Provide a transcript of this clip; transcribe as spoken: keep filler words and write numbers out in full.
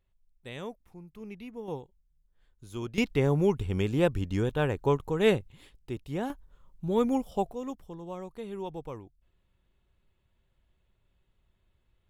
তেওঁক ফোনটো নিদিব। যদি তেওঁ মোৰ ধেমেলীয়া ভিডিঅ' এটা ৰেকৰ্ড কৰে তেতিয়া মই মোৰ সকলো ফল'ৱাৰকে হেৰুৱাব পাৰোঁ।